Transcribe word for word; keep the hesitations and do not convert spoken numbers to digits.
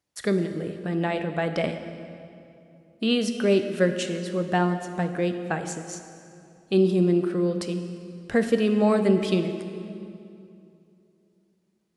indiscriminately by night or by day. These great virtues were balanced by great vices, inhuman cruelty, perfidy more than punic,